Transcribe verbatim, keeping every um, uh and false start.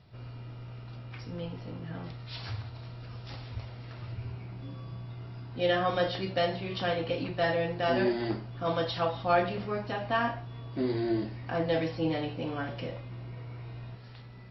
It's amazing how, you know how much we've been through trying to get you better and better? Mm-hmm. How much, how hard you've worked at that? Mm-hmm. I've never seen anything like it.